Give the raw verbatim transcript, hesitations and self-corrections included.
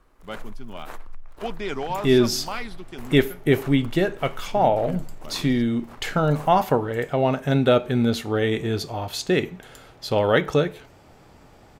Vai continuar. Is if if we get a call to turn off array, I want to end up in this ray is off state. So I'll right click,